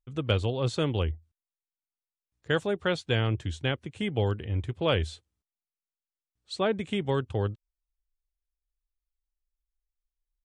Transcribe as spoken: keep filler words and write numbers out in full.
of the bezel assembly. Carefully press down to snap the keyboard into place. Slide the keyboard toward